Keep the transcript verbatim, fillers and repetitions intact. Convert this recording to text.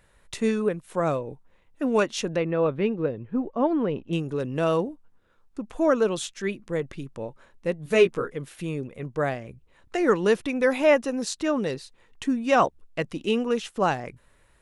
to and fro. And what should they know of England, who only England know? The poor little street-bred people that vapor and fume and brag, they are lifting their heads in the stillness to yelp at the English flag.